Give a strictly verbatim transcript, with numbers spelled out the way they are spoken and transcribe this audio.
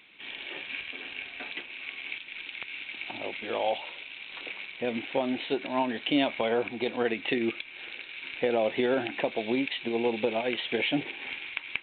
I hope you're all having fun sitting around your campfire. I'm getting ready to head out here in a couple weeks, do a little bit of ice fishing.